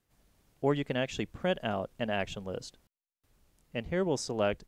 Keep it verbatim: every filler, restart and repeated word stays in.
or you can actually print out an action list. And here we'll select